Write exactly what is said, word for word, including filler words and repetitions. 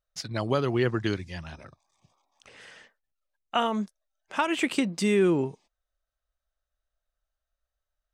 So now whether we ever do it again, I don't know. Um, how does your kid do